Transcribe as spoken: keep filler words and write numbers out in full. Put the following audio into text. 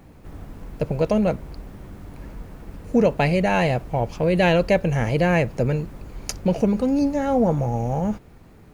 แต่ผมก็ต้องแบบพูดออกไปให้ได้อะปลอบเขาให้ได้แล้วแก้ปัญหาให้ได้แต่มันบางคนมันก็งี่เง่าอ่ะหมอ